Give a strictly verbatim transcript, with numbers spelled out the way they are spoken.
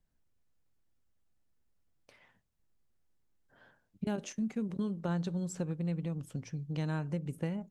Ya çünkü bunu bence bunun sebebi ne biliyor musun? Çünkü genelde bize